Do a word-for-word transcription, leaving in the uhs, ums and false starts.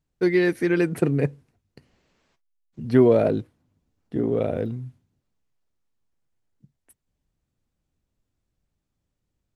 No quiere decir el internet. Yo igual, yo igual.